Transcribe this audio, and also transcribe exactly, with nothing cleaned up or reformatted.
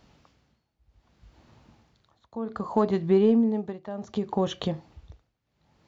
сколько ходят беременными британские кошки